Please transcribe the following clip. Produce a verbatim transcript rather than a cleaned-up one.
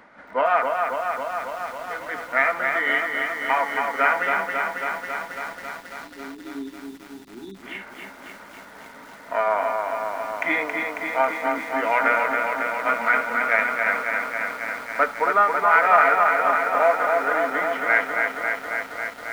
But in the family of Brahmin, uh, king or the order or man, but Purana Maharaj was a very rich man.